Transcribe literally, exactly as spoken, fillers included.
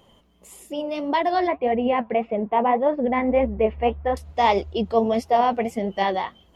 Sin embargo, la teoría presentaba dos grandes defectos tal y como estaba presentada.